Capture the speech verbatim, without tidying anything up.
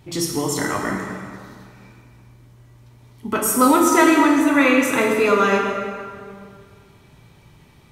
just will start over. But slow and steady wins the race, I feel like.